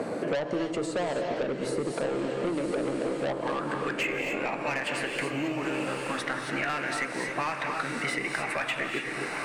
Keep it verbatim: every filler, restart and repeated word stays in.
Poate necesară pe care biserica o impune de-a lungul veacului. După ce apare această turnură constantiniană în secolul patru, când biserica face